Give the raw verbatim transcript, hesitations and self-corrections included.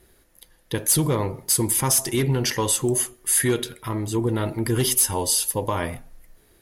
Der Zugang zum fast ebenen Schlosshof führt am sogenannten Gerichtshaus vorbei.